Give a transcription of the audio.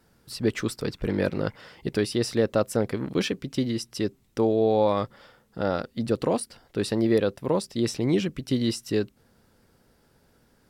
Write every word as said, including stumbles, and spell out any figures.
себя чувствовать примерно. И то есть если эта оценка выше пятидесяти, то э, идет рост, то есть они верят в рост. Если ниже пятидесяти,